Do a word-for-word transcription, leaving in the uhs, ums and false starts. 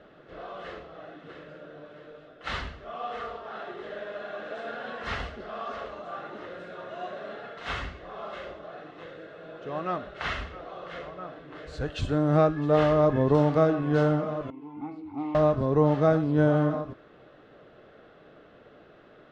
جانم سکر حلب رقیه مذهب رقیه